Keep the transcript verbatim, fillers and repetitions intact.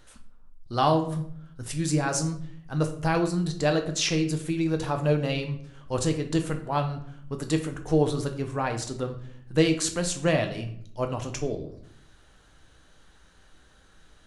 Love, enthusiasm, and the thousand delicate shades of feeling that have no name, or take a different one with the different causes that give rise to them, they express rarely or not at all.